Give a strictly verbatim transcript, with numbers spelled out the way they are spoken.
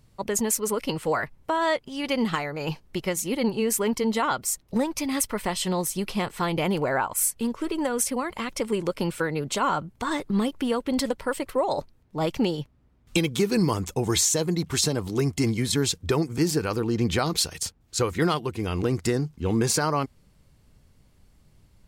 business was looking for. But you didn't hire me because you didn't use LinkedIn Jobs. LinkedIn has professionals you can't find anywhere else, including those who aren't actively looking for a new job, but might be open to the perfect role, like me. In a given month, over seventy percent of LinkedIn users don't visit other leading job sites. So if you're not looking on LinkedIn, you'll miss out on...